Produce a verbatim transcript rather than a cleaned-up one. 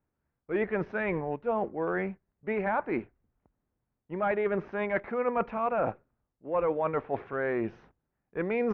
Well, you can sing, well, don't worry, be happy. You might even sing Hakuna Matata. What a wonderful phrase. It means